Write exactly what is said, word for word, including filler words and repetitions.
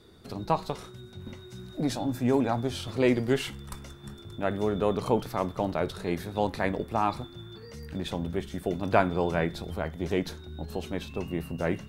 tachtig. Die is al een Veolia bus, een geleden bus. Nou, die worden door de grote fabrikant uitgegeven, wel een kleine oplage. En dit is dan de bus die bijvoorbeeld naar Duinrel rijdt, of eigenlijk weer reed, want volgens mij is het ook weer voorbij.